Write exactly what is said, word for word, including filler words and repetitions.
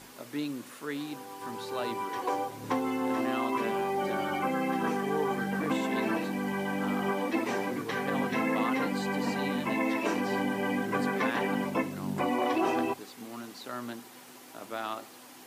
of being freed from slavery, and how that uh, before were Christians, uh, we were held in bondage to sin and to its, to its path. You know, this morning's sermon about